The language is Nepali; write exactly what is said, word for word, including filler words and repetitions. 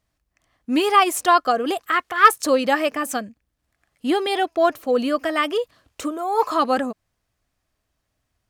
मेरा स्टकहरूले आकाश छोइरहेका छन्! यो मेरो पोर्टफोलियोका लागि ठुलो खबर हो।